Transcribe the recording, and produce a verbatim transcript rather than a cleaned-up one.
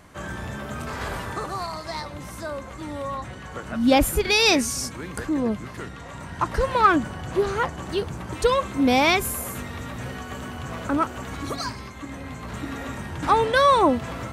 Oh, that was so cool. Perhaps yes, it is cool. Oh, come on. You, ha you don't miss. I'm not. Oh, no.